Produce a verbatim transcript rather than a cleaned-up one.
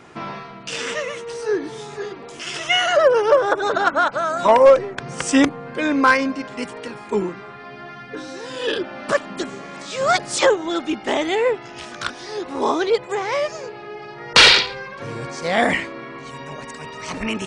Oh, simple-minded little fool. But the future will be better, won't it, Ren? Future? You know what's going to happen in the